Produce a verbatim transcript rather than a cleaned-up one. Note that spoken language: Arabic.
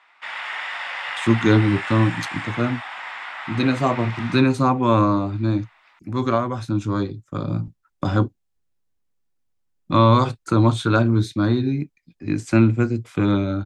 سوق جامد وبتاع، انت فاهم. الدنيا صعبة، الدنيا صعبة هناك. برج العرب أحسن شوية فبحب. اه رحت ماتش الأهلي والإسماعيلي السنة اللي فاتت في